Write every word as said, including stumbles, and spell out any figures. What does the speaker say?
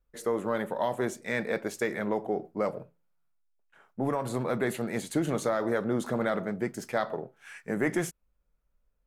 those running for office and at the state and local level. Moving on to some updates from the institutional side, we have news coming out of Invictus Capital. Invictus